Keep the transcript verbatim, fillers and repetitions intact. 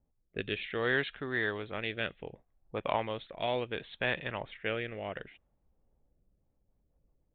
The destroyer's career was uneventful, with almost all of it spent in Australian waters.